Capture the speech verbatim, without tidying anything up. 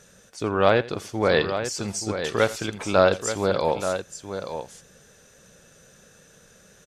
The right of way, right since of the way, traffic lights were off.